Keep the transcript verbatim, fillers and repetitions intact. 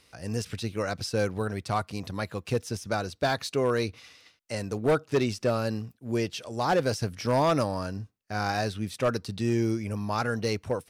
In this particular episode, we're going to be talking to Michael Kitces about his backstory and the work that he's done, which a lot of us have drawn on uh, as we've started to do, you know, modern day portfolio